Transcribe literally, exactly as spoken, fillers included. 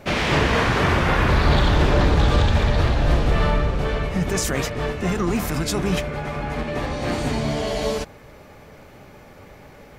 At this rate, the Hidden Leaf Village will be...